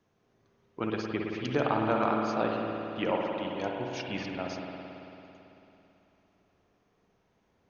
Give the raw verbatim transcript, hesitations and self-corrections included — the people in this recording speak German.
Und es gibt viele andere Anzeichen, die auf die Herkunft schließen lassen.